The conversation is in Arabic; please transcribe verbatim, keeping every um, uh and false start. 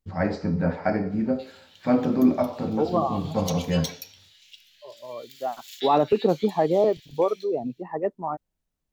عايز تبدأ في حاجة جديدة، فأنت دول أكتر ناس هو ممكن تظهرك يعني. اه اه ابداع. وعلى فكره في حاجات برضو، يعني في حاجات معينه